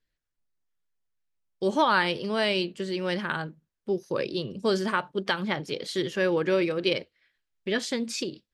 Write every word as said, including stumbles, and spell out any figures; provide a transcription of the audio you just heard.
我后来因为就是因为他不回应，或者是他不当下解释，所以我就有点比较生气。